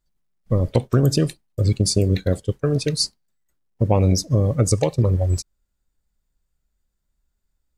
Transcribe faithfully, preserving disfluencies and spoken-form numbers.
uh, top primitive. As you can see, we have two primitives, one is uh, at the bottom and one